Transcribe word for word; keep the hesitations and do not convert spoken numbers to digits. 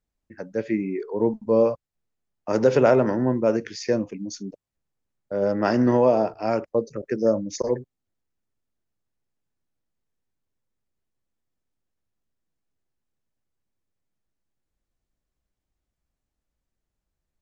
هدافي اوروبا، هداف العالم عموما بعد كريستيانو في الموسم ده. آه، مع انه هو قعد فتره كده مصاب.